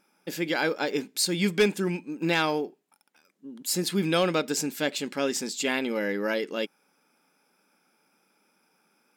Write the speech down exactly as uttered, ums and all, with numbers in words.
I figure, I, I so you've been through now, since we've known about this infection, probably since January, right? Like,